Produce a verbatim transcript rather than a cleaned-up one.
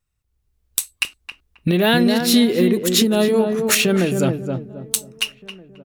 Nirangi ki erikukirayo kukushemeza?